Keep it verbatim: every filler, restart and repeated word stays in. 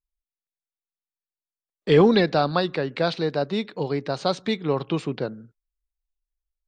Ehun eta hamaika ikasleetatik hogeita zazpik lortu zuten.